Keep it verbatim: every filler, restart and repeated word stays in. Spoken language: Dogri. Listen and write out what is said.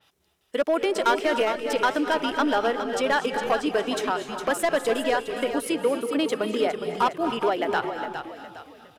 रिपोर्टें च आख्या गया जे आत्मघाती हमलावर जेड़ा एक फौजी वर्दी छा बस्सै पर चढ़ी गया ते उसी दो टुकड़े च बंडियै आपूं गी डुआई लैता।